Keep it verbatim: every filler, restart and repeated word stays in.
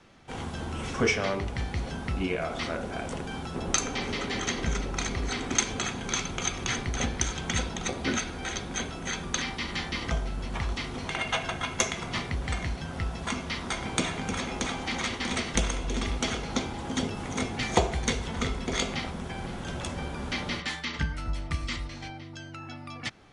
push on the outside pad.